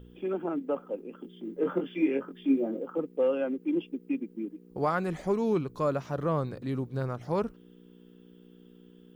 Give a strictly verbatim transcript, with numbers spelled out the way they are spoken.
شنو حنتدخل اخر شيء اخر شيء اخر شيء يعني اخرتها يعني في مشكله كثير كبيره. وعن الحلول قال حران للبنان الحر: